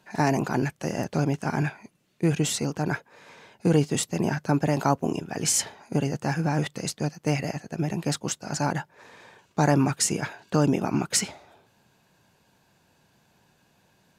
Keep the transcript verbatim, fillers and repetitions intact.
äänen kannattaja ja toimitaan yhdyssiltana yritysten ja Tampereen kaupungin välissä. Yritetään hyvää yhteistyötä tehdä ja tätä meidän keskustaa saada paremmaksi ja toimivammaksi.